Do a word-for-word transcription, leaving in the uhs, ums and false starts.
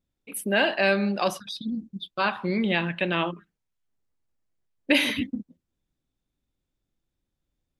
ne? Ähm, aus verschiedenen Sprachen. Ja, genau.